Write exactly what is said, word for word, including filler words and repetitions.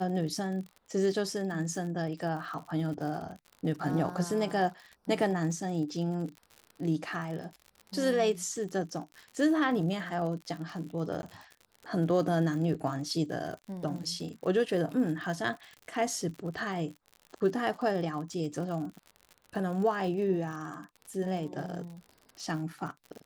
女生其实就是男生的一个好朋友的女朋友，啊、可是那个那个男生已经离开了，就是类似这种。只是它里面还有讲很多的很多的男女关系的东西，嗯、我就觉得嗯，好像开始不太不太会了解这种可能外遇啊之类的想法的。